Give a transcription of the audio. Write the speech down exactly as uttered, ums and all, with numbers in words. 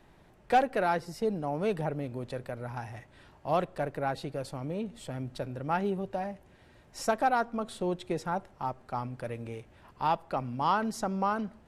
कर्क राशि से नौवें घर में गोचर कर रहा है और कर्क राशि का स्वामी स्वयं चंद्रमा ही होता है। सकारात्मक सोच के साथ आप काम करेंगे। आपका मान सम्मान